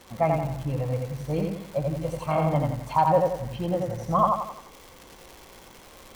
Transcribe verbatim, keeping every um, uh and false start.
going computer literacy. If you just hand them tablets, computers, they're smart.